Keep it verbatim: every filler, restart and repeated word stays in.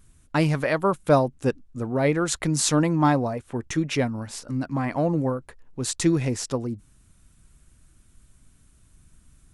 I have ever felt that the writers concerning my life were too generous and that my own work was too hastily